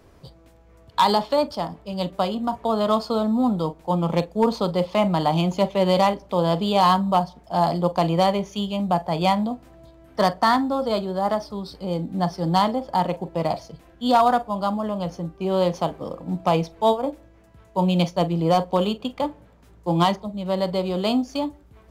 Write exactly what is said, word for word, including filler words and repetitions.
A la fecha, en el país más poderoso del mundo, con los recursos de FEMA, la agencia federal, todavía ambas uh, localidades siguen batallando, tratando de ayudar a sus eh, nacionales a recuperarse. Y ahora pongámoslo en el sentido de El Salvador, un país pobre, con inestabilidad política, con altos niveles de violencia,